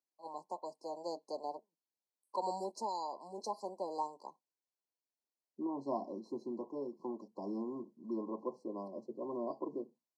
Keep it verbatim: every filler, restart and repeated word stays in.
como esta cuestión de tener como mucha mucha gente blanca. No, o sea, yo siento que como que está bien, bien proporcionada de cierta manera, porque